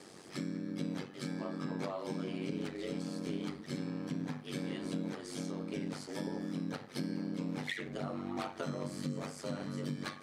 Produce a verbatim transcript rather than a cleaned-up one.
Похвалы лести и без высоких слов. Всегда матрос-спасатель